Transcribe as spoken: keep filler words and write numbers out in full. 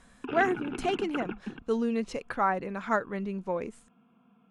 "Where have you taken him?" the lunatic cried in a heart-rending voice.